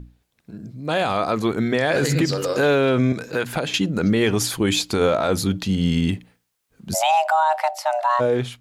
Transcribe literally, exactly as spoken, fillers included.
Naja, also im Meer, es gibt ähm, verschiedene Meeresfrüchte, also die Seegurke zum Beispiel.